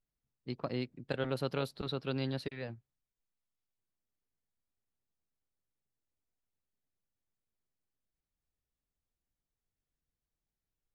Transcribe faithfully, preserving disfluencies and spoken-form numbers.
Y, cu- y- pero los otros, tus otros niños sí bien.